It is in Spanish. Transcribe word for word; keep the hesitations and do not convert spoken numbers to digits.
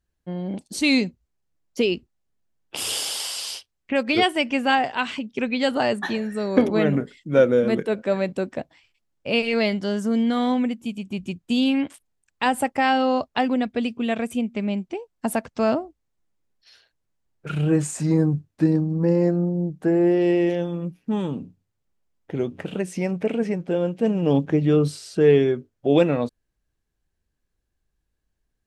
Mm, sí, sí. Creo que ya sé que sabe, ay, creo que ya sabes quién soy. Bueno, Bueno, dale, me dale. toca, me toca. Eh, bueno, entonces un nombre, ti, ti, ti, ti, ti. ¿Has sacado alguna película recientemente? ¿Has actuado? Recientemente, hmm, creo que reciente, recientemente no que yo sé, o bueno, no